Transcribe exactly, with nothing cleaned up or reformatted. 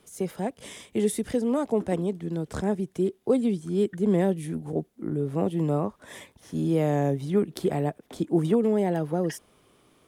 C F A C et je suis présentement accompagnée de notre invité Olivier Demer du groupe Le Vent du Nord qui, euh, viol- qui, a la, qui au violon et à la voix aussi.